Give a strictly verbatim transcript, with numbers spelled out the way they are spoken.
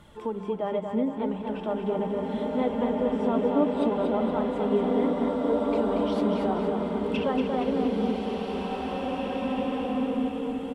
Polis idarəsinin əməkdaşları gəlib. Nədvətlər sadıqdan sonra hadisə yerinə kömək üçün çağırdı. Şahidlərin